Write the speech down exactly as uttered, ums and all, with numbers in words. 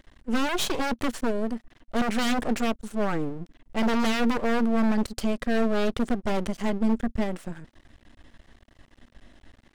Then she ate the food and drank a drop of wine, and allowed the old woman to take her away to the bed that had been prepared for her.